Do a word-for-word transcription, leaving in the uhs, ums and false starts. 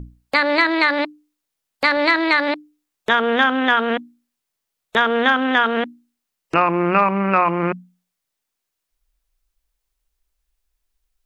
Nom nom nom. Nom nom nom. Nom nom nom. Nom nom nom. Nom nom nom.